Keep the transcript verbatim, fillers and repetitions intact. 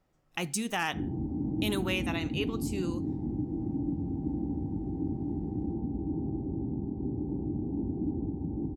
I do that in a way that I'm able to